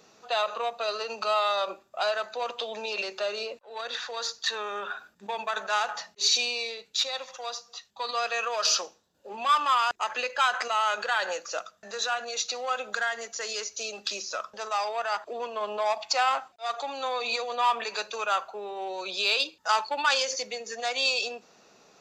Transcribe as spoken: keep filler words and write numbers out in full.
aproape lângă aeroportul military, ori fost bombardat și cer fost culoare roșu. Mama a plecat la graniță. Deja niște ori granița este închisă. De la ora unu noaptea, acum nu, eu nu am legătura cu ei. Acum este benzinărie